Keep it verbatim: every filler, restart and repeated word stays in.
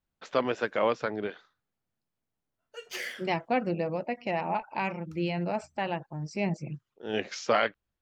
Hasta me sacaba sangre. De acuerdo, y luego te quedaba ardiendo hasta la conciencia. Exacto.